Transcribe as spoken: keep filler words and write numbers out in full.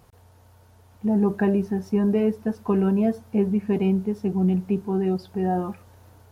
La localización de estas colonias es diferente según el tipo de hospedador.